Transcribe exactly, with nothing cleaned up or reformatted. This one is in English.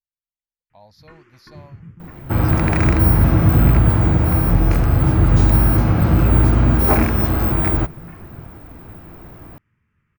Also, the song...